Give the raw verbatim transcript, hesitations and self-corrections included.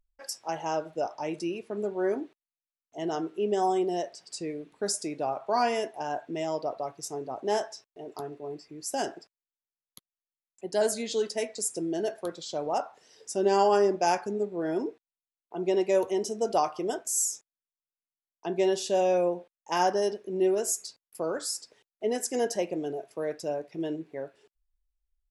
I have the I D from the room, and I'm emailing it to christy dot bryant at mail dot docusign dot net, and I'm going to send. It does usually take just a minute for it to show up. So now I am back in the room. I'm going to go into the documents. I'm going to show added newest first, and it's going to take a minute for it to come in here.